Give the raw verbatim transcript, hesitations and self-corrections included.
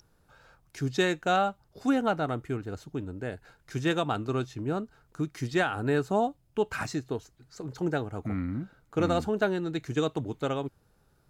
규제가 후행하다라는 표현을 제가 쓰고 있는데 규제가 만들어지면 그 규제 안에서 또 다시 또 성장을 하고 음. 그러다가 음. 성장했는데 규제가 또 못 따라가면